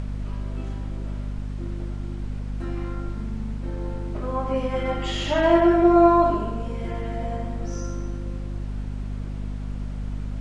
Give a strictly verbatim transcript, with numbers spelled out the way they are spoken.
Powietrzem moim jest